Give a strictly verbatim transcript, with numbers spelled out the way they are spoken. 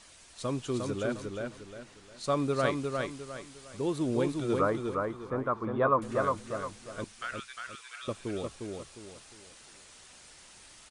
Some chose the left, the left, some the right, some the right. Those who went to the right, the right sent up a yellow, yellow flag and of the war.